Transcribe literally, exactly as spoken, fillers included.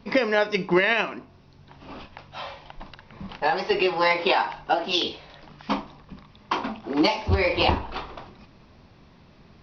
Coming off the ground. That was a good workout. Okay. Next workout.